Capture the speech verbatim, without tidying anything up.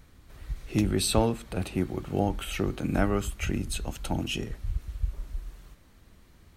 He resolved that he would walk through the narrow streets of Tangier.